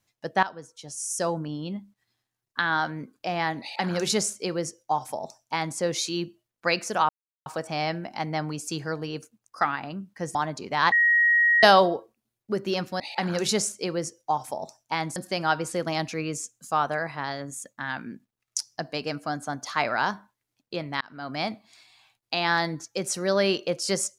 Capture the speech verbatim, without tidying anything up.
but that was just so mean. Um, and I mean, it was just, it was awful. And so she breaks it off with him. And then we see her leave crying because I want to do that. So with the influence, I mean, it was just, it was awful. And something, obviously Landry's father has um, a big influence on Tyra in that moment. And it's really, it's just,